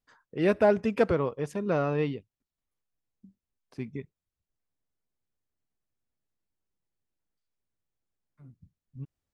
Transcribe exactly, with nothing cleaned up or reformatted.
Ella está altica, pero esa es la edad de ella. Así que,